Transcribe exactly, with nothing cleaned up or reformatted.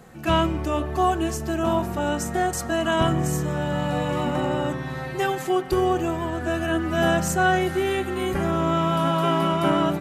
Canto con estrofas de esperanza, de un futuro de grandeza y dignidad.